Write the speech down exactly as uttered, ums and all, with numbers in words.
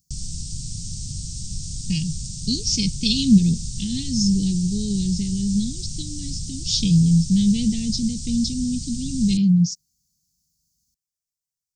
Tá. Em setembro, as lagoas elas não estão mais tão cheias. Na verdade, depende muito do inverno.